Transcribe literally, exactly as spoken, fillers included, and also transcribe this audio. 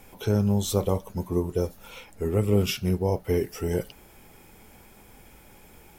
Colonel Zadok Magruder, a Revolutionary War patriot.